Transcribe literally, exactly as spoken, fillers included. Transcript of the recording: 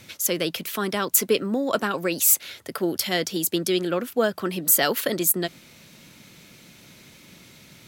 so they could find out a bit more about Reece. The court heard he's been doing a lot of work on himself and is no...